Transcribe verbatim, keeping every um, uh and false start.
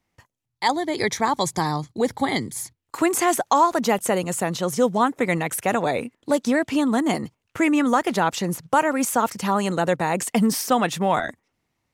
Elevate your travel style with Quince. Quince has all the jet-setting essentials you'll want for your next getaway, like European linen, premium luggage options, buttery soft Italian leather bags, and so much more.